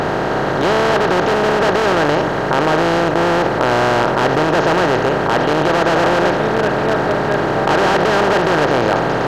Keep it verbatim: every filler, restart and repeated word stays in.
ये अभी दो तीन दिन का दिया मैंने, हम अभी आठ दिन का समय देते, आठ दिन के बाद अगर मैंने अभी आठ दिन हम कंटिन्यू रखेगा।